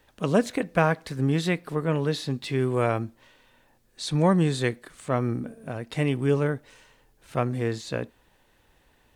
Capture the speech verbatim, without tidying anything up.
But let's get back to the music. We're going to listen to um, some more music from uh, Kenny Wheeler from his uh,